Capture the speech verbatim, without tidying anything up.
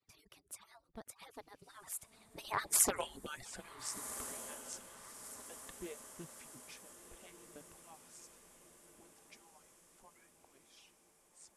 Who can tell but heaven at last may answer all my soul's prayers, and bid the future pay the past with joy for anguish.